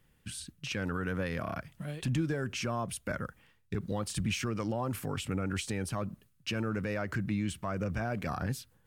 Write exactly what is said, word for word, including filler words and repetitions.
generative A I right. to do their jobs better. It wants to be sure that law enforcement understands how generative A I could be used by the bad guys